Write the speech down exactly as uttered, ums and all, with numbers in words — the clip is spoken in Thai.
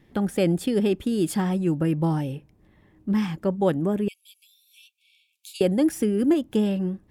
ต้องเซ็นชื่อให้พี่ชายอยู่บ่อยๆแม่ก็บ่นว่าเรียนไม่น้อยเขียนหนังสือไม่เก่ง